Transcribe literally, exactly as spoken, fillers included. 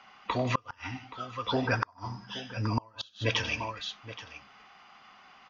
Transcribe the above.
Paul Verlaine, Paul Gauguin, and Maurice Maeterlinck.